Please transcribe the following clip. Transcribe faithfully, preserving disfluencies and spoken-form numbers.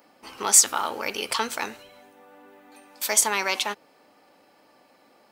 Most of all, where do you come from? First time I read John